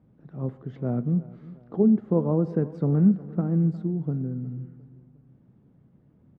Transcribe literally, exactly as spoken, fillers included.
Wird aufgeschlagen. Grundvoraussetzungen für einen Suchenden.